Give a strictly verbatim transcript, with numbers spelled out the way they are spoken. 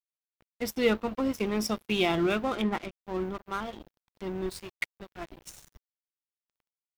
Estudió composición en Sofía, luego en la École Normale de Musique de París.